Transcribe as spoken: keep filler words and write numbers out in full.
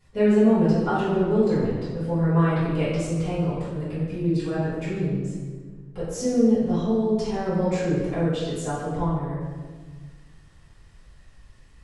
There was a moment of utter bewilderment before her mind could get disentangled from the confused web of dreams, but soon the whole terrible truth urged itself upon her.